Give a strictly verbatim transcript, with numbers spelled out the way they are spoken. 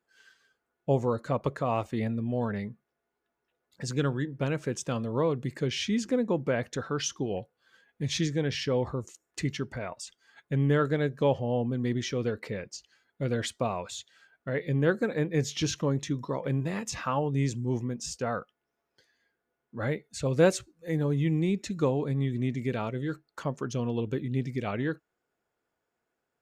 over a cup of coffee in the morning is going to reap benefits down the road, because she's going to go back to her school and she's going to show her teacher pals, and they're going to go home and maybe show their kids or their spouse, right? And they're going to, and it's just going to grow. And that's how these movements start, right? So that's, you know, you need to go and you need to get out of your comfort zone a little bit. You need to get out of your